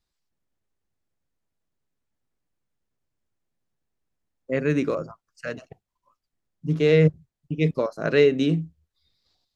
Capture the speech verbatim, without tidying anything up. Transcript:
E re di cosa? Cioè, di che, di che cosa? Re di?